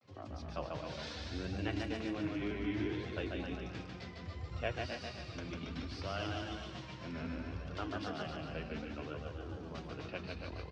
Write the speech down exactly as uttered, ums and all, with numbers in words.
color. And then the next thing you want to do is type in text, and then the sign, and then the number sign, type in the color. We want for the text color.